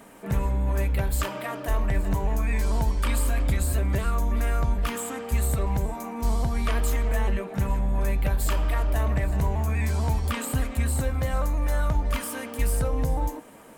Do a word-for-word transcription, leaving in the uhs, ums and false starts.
Ну и ко всем котам ревную. Киса, киса, мяу, мяу, киса, киса, му, я тебя люблю. И ко всем котам ревную. Киса, киса, мяу, мяу, киса, киса, му.